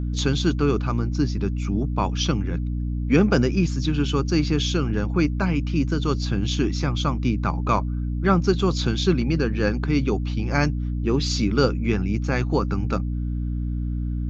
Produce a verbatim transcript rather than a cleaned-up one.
城市都有他们自己的主保圣人。原本的意思就是说，这些圣人会代替这座城市向上帝祷告，让这座城市里面的人可以有平安、有喜乐、远离灾祸等等。